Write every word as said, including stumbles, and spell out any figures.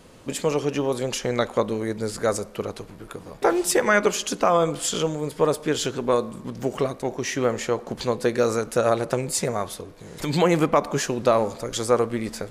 Być może chodziło o zwiększenie nakładu jednej z gazet, która to publikowała. Tam nic nie ma, ja to przeczytałem, szczerze mówiąc po raz pierwszy chyba od dwóch lat pokusiłem się o kupno tej gazety, ale tam nic nie ma absolutnie. W moim wypadku się udało, także zarobili te